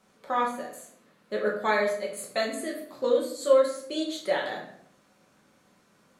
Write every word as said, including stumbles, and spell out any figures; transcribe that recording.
process that requires expensive closed-source speech data